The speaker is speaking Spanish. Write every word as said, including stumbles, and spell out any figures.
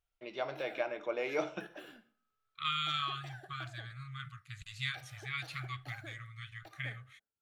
definitivamente me queda en el colegio. Ay, parce, menos mal, porque sí, sí, sí se va echando a perder uno, yo creo.